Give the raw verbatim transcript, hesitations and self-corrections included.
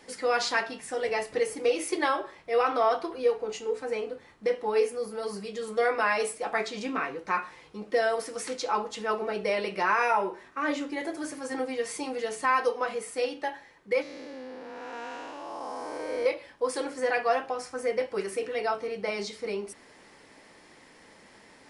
Os que eu achar aqui que são legais por esse mês, se não, eu anoto e eu continuo fazendo depois nos meus vídeos normais a partir de maio, tá? Então, se você tiver alguma ideia legal, ah, Ju, queria tanto você fazer um vídeo assim, um vídeo assado, alguma receita, deixa... Ou se eu não fizer agora, eu posso fazer depois. É sempre legal ter ideias diferentes.